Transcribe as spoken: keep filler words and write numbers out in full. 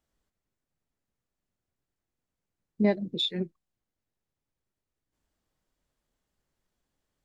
Ja, danke schön.